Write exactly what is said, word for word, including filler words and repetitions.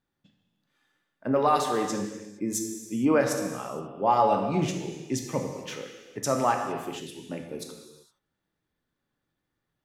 And the last reason is the U S denial, while unusual, is probably true. It's unlikely officials would make those